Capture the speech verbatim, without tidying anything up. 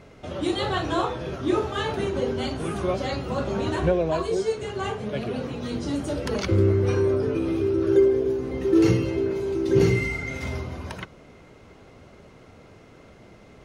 You never know. You might be the next jackpot winner. Miller Lite. I wish you good luck in everything you choose to play.